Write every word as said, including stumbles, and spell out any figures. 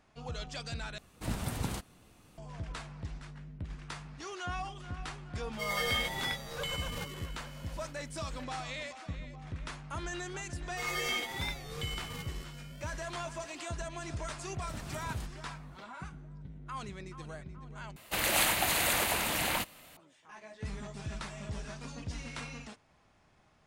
with a juggernaut. You know. Good morning. Fuck they talking about it? I'm in the mix, baby. Got that motherfucking Count That Money part two about to drop. Uh-huh. I don't even need the rap. I, don't... I got your girlfriend playing with a Gucci.